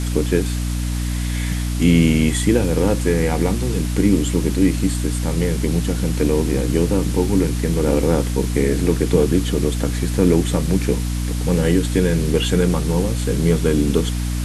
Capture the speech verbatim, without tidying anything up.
coches. Y sí, la verdad, eh, hablando del Prius, lo que tú dijiste también, que mucha gente lo odia, yo tampoco lo entiendo, la verdad, porque es lo que tú has dicho, los taxistas lo usan mucho. Bueno, ellos tienen versiones más nuevas, el mío es del dos